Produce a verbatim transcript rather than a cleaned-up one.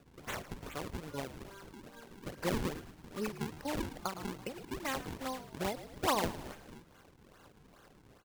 Together, we report on international red ball.